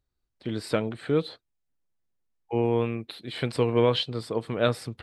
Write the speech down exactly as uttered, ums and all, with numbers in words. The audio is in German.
die Liste angeführt. Und ich finde es auch überraschend, dass auf dem ersten